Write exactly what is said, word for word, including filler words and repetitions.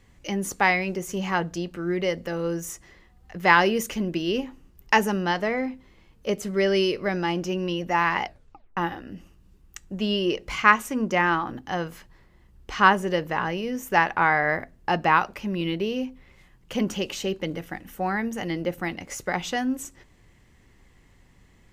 inspiring to see how deep-rooted those values can be. As a mother, it's really reminding me that um, the passing down of positive values that are about community can take shape in different forms and in different expressions.